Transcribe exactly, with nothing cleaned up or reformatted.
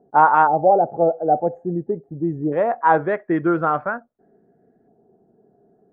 à, à avoir la, pro, la proximité que tu désirais avec tes deux enfants?